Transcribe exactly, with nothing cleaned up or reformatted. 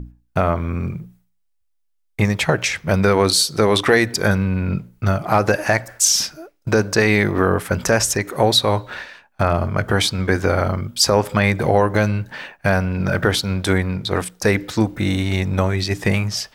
um, in the church, and that was that was great. And uh, other acts that day were fantastic also. Um, a person with a self-made organ and a person doing sort of tape loopy, noisy things.